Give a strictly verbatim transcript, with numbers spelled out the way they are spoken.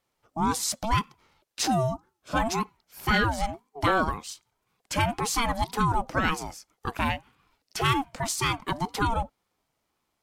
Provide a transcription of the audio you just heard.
we split two hundred thousand dollars. ten percent of the total prizes, okay? ten percent of the total